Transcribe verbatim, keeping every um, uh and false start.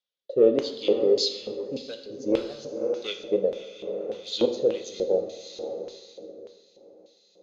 Natürlich geht es um Privatisierung der Gewinne und Sozialisierung.